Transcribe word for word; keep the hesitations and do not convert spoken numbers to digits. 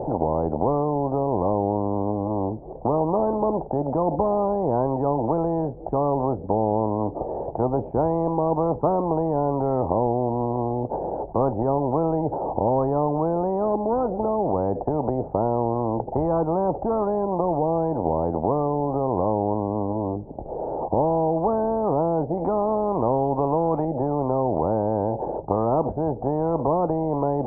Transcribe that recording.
The wide world alone. Well, nine months did go by, and young Willie's child was born, to the shame of her family and her home. But young Willie, oh young William, was nowhere to be found. He had left her in the wide, wide world alone. Oh, where has he gone? Oh, the Lord, he do know where. Perhaps his dear body may